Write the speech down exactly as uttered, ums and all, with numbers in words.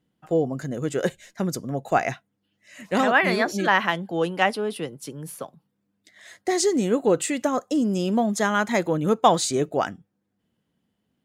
坡，我们可能也会觉得，哎、欸，他们怎么那么快啊？然后台湾人要是来韩国，应该就会觉得很惊悚。但是你如果去到印尼、孟加拉、泰国，你会爆血管。